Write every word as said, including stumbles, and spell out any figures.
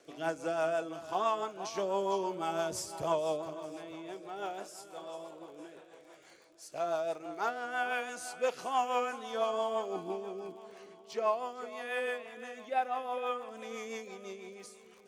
غزل خوان شو مستانه مستانه، سرمست بخوان یاهو جای نگرانی نیست.